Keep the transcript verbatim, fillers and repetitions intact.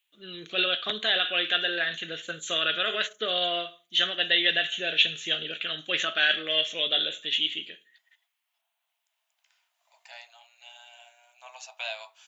mm, quello che conta è la qualità delle lenti e del sensore, però questo diciamo che devi vederti le recensioni perché non puoi saperlo solo dalle specifiche. Ok, non, eh, non lo sapevo.